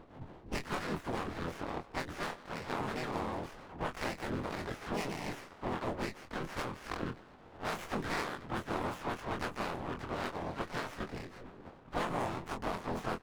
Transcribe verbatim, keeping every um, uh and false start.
The other forms of exactly how many roles were taken by the Swedish for a week's consumption, as compared with those which were devoured by all the Cassidies, belong to bottles that